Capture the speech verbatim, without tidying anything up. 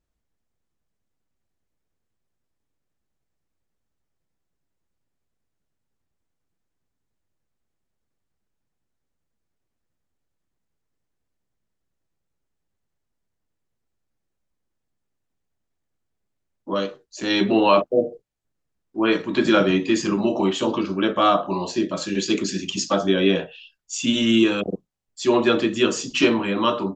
Ouais, c'est bon. Après, ouais, pour te dire la vérité, c'est le mot corruption que je voulais pas prononcer parce que je sais que c'est ce qui se passe derrière. Si, euh, si on vient te dire, si tu aimes réellement ton